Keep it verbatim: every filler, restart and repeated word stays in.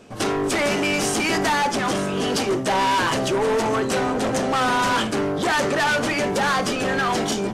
Felicidade é um fim de tarde olhando o mar, e a gravidade não te